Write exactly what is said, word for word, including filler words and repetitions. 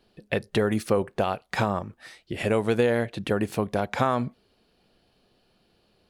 at dirty folk dot com. You head over there to dirty folk dot com.